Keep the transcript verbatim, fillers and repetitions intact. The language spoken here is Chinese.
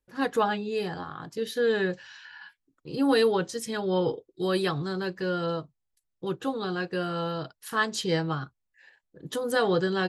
太专业了，就是因为我之前我我养的那个，我种了那个番茄嘛，种在我的那